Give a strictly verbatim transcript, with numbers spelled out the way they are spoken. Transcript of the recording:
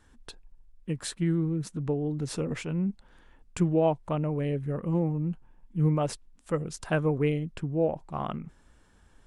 excuse the bold assertion, to walk on a way of your own, you must first have a way to walk on.